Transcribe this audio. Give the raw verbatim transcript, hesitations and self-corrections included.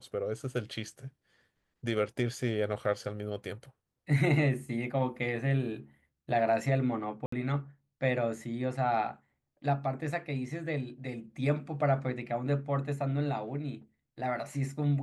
pero ese es el chiste, divertirse y enojarse al mismo tiempo. Sí, como que es el, la gracia del Monopoly, ¿no? Pero sí, o sea, la parte esa que dices del, del tiempo para practicar un deporte estando en la uni, la verdad sí es un